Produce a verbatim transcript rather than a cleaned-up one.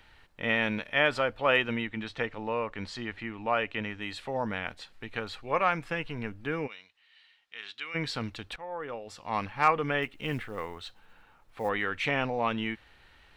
And as I play them, you can just take a look and see if you like any of these formats, because what I'm thinking of doing is doing some tutorials on how to make intros for your channel on YouTube.